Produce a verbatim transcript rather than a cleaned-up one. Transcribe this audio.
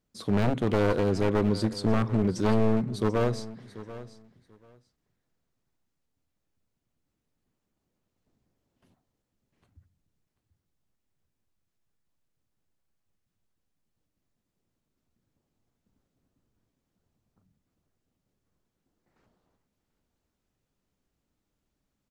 Instrument oder äh, selber Musik zu machen, mit Singen, sowas?